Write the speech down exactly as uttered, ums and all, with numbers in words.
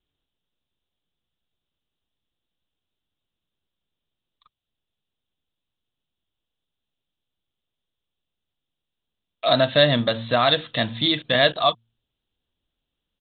انا فاهم، بس عارف كان في افيهات أك...